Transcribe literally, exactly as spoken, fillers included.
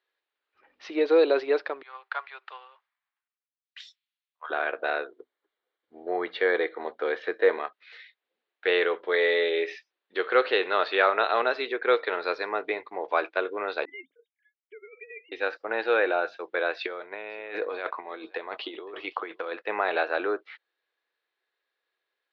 Sí, eso de las I As cambió, cambió todo. La verdad, muy chévere como todo este tema. Pero pues yo creo que no, sí, aún, aún así yo creo que nos hace más bien como falta algunos añitos. Quizás con eso de las operaciones, o sea, como el tema quirúrgico y todo el tema de la salud,